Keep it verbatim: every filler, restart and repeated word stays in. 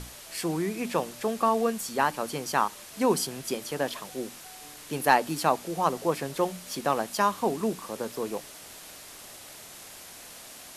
属于一种中高温挤压条件下釉形剪切的产物，并在地壳固化的过程中起到了加厚镂壳的作用。